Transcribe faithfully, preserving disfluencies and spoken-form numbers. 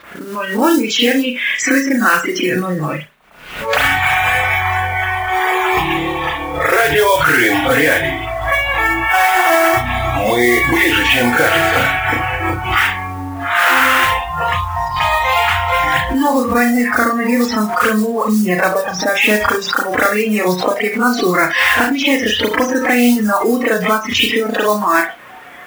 ноль ноль, вечерний с восемнадцати ноль ноль. Радио Крым Реалии. Мы ближе, чем кажется. Новых больных коронавирусом в Крыму нет. Об этом сообщает Крымское управление Роспотребнадзора. Отмечается, что по состоянию на утро двадцать четвёртого марта